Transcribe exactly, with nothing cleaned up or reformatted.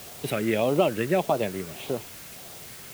至少也要让人家花点力嘛。是。